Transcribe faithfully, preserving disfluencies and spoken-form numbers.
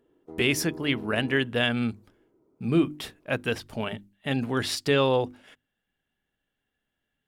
basically rendered them moot at this point. And we're still